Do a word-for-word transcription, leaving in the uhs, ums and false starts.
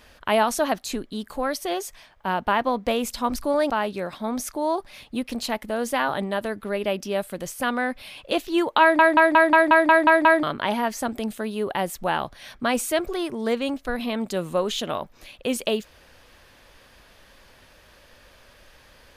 I also have two e-courses, uh, Bible-based homeschooling by Your Homeschool. You can check those out. Another great idea for the summer. If you are, um, I have something for you as well. My Simply Living for Him devotional is a